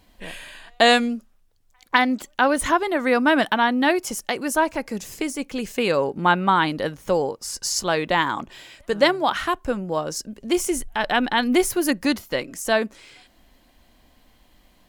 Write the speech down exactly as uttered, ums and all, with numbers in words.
Yeah. Um, and I was having a real moment, and I noticed it was like I could physically feel my mind and thoughts slow down. But then what happened was, this is, um, and this was a good thing. So